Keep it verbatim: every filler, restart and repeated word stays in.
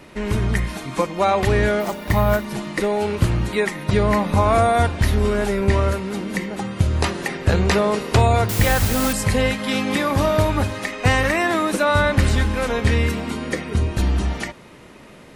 But while we're apart, don't give your heart to anyone. And don't forget who's taking you home and in whose arms you're gonna be.